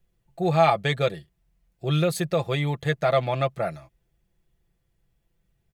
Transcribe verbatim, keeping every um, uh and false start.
କୁହା ଆବେଗରେ, ଉଲ୍ଲସିତ ହୋଇଉଠେ ତା'ର ମନପ୍ରାଣ ।